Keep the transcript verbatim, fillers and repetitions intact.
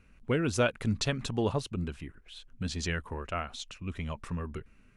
"Where is that contemptible husband of yours?" Missus Eyrecourt asked, looking up from her book.